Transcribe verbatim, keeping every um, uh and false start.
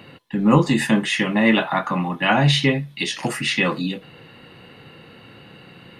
De multyfunksjonele akkommodaasje is offisjeel iepen.